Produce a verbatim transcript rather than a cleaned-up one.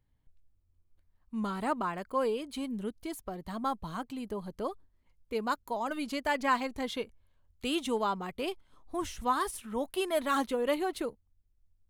મારા બાળકોએ જે નૃત્ય સ્પર્ધામાં ભાગ લીધો હતો તેમાં કોણ વિજેતા જાહેર થશે તે જોવા માટે હું શ્વાસ રોકીને રાહ જોઈ રહ્યો છું.